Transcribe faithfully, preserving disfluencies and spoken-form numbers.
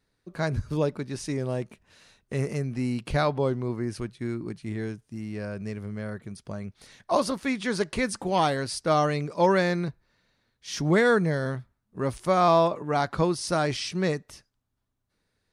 kind of like what you see in like in, in the cowboy movies, what you what you hear the uh, Native Americans playing. Also features a kids choir starring Oren Schwerner, Rafael Rakosai Schmidt,